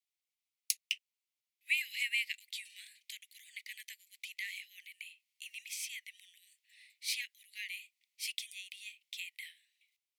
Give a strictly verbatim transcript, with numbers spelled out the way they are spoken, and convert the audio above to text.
Wio hewega ukiuma tondu kuronekana ta gugutida heho nene. Ithimi cia thi muno cia urugari cikinyeirie kenda.